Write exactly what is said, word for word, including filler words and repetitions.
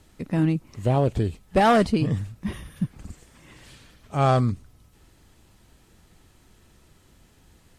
County? Valety. Valety. um,